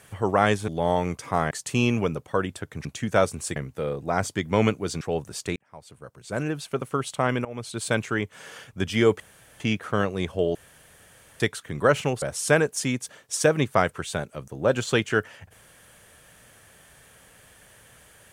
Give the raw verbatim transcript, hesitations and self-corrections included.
Horizon long time. When the party took control in two thousand sixteen, the last big moment was in control of the state House of Representatives for the first time in almost a century. The G O P currently holds six congressional Senate seats, seventy-five percent of the legislature.